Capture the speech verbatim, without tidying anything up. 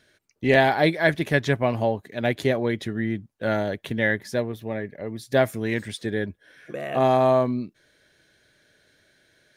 Yeah, I, I have to catch up on Hulk, and I can't wait to read uh, Canary because that was what I, I was definitely interested in. Man. Um,